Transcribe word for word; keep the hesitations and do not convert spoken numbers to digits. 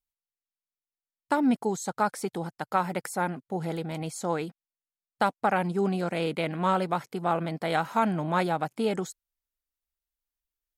Tammikuussa kaksituhattakahdeksan puhelimeni soi. Tapparan junioreiden maalivahtivalmentaja Hannu Majava tiedusteli